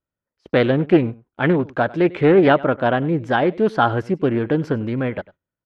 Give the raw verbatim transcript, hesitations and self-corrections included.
Spelunking आणि उदकांतले खेळ ह्या प्रकारांनी जायत्यो साहसी पर्यटन संदी मेळटात.